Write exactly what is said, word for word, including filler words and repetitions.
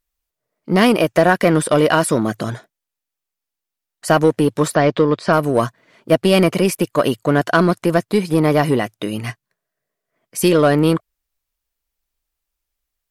Näin, että rakennus oli asumaton. Savupiipusta ei tullut savua, ja pienet ristikkoikkunat ammottivat tyhjinä ja hylättyinä. Silloin niin